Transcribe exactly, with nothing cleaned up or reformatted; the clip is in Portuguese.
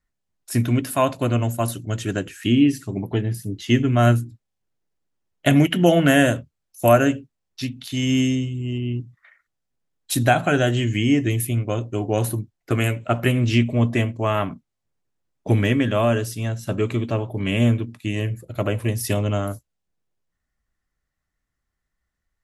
Sinto muito falta quando eu não faço alguma atividade física, alguma coisa nesse sentido, mas é muito bom, né? Fora de que te dá qualidade de vida, enfim, go- eu gosto, também aprendi com o tempo a comer melhor, assim, a saber o que eu estava comendo, porque ia acabar influenciando na,